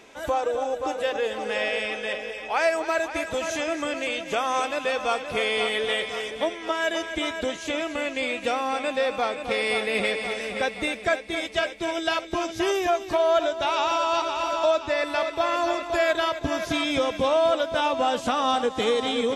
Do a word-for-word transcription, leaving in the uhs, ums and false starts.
फारूक जरनैल ओए उमर दी दुश्मनी जान ले बखेले, उमर दी दुश्मनी जान ले बखेले। कदी कदी जदू लब सी खोलदा ओदे लब्बां ते रब सी बोलदा वा शान तेरी